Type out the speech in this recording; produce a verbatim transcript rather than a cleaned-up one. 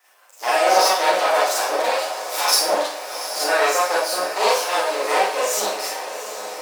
Ja, Jesus hat ja nicht auf das Unrecht, Fassmut, sondern er sagt dazu, ich habe die Welt besiegt.